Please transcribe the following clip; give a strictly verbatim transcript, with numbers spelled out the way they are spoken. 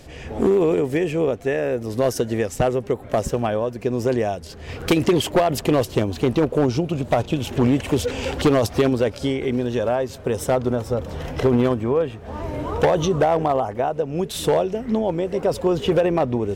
Eu, eu vejo até nos nossos adversários uma preocupação maior do que nos aliados. Quem tem os quadros que nós temos, quem tem o conjunto de partidos políticos que nós temos aqui em Minas Gerais, expressado nessa reunião de hoje, pode dar uma largada muito sólida no momento em que as coisas estiverem maduras.